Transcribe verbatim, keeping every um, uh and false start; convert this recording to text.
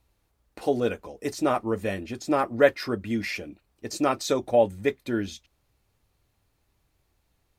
political. It's not revenge. It's not retribution. It's not so-called victor's